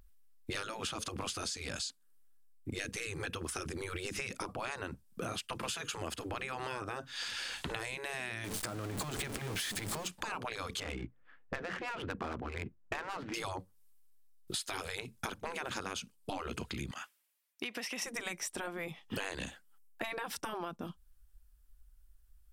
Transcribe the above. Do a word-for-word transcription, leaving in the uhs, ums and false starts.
για λόγους αυτοπροστασίας. Γιατί με το που θα δημιουργηθεί από έναν, ας το προσέξουμε αυτό, μπορεί η ομάδα να είναι κανονικός και πλειοψηφικός πάρα πολύ ok. Ε, δεν χρειάζονται πάρα πολύ. Ένα-δυο στραβοί αρκούν για να χαλάσουν όλο το κλίμα. Είπες και εσύ τη λέξη στραβή. Ναι, ναι. Είναι αυτόματο.